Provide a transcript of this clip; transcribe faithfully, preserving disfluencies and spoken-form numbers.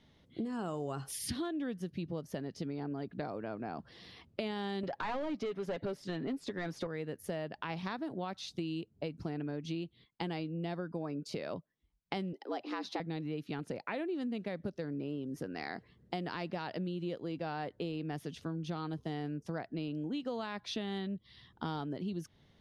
No. Hundreds of people have sent it to me. I'm like, no, no, no. And all I did was I posted an Instagram story that said, I haven't watched the eggplant emoji and I never going to. And like hashtag ninety day fiance. I don't even think I put their names in there. And I got immediately got a message from Jonathan threatening legal action, um, that he was